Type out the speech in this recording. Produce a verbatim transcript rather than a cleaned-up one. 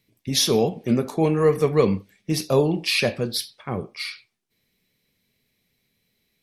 He saw, in the corner of the room, his old shepherd's pouch.